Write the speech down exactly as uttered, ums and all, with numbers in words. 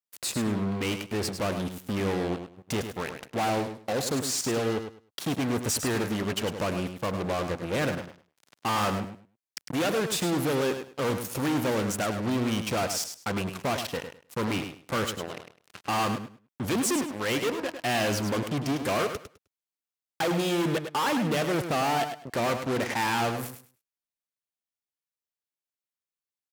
to make this buggy feel different, while also still keeping with the spirit of the original buggy from the manga and the anime. Um, the other two villain, or three villains that really just, I mean, crushed it for me, personally. Um, Vincent Reagan as Monkey D. Garp. I mean, I never thought Garp would have